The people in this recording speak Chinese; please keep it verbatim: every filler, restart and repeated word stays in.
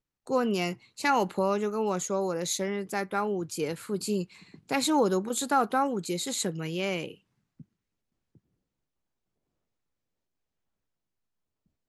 过年，像我朋友就跟我说我的生日在端午节附近，但是我都不知道端午节是什么耶。